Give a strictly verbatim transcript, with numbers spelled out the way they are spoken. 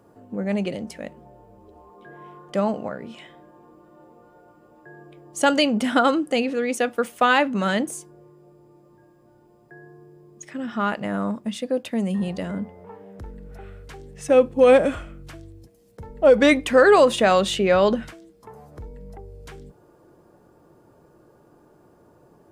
We're gonna get into it. Don't worry. Something dumb. Thank you for the resub for five months. It's kind of hot now. I should go turn the heat down. Subway. A big turtle shell shield.